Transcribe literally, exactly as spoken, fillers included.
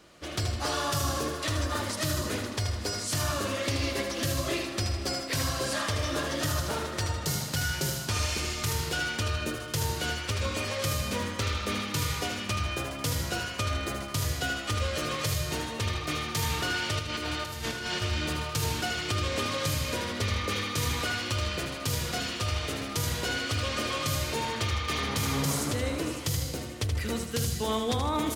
This boy wants